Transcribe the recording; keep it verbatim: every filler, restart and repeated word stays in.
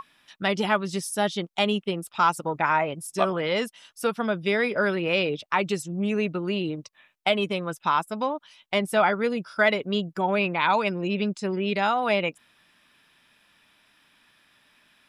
My dad was just such an anything's possible guy and still is. So from a very early age, I just really believed anything was possible. And so I really credit me going out and leaving Toledo and